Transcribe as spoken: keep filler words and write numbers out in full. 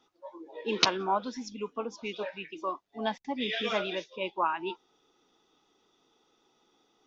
In tal modo si sviluppa lo spirito critico, una serie infinita di perché ai quali